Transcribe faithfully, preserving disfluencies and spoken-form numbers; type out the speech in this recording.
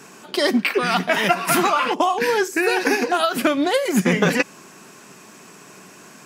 fucking Christ. What was that? That was amazing.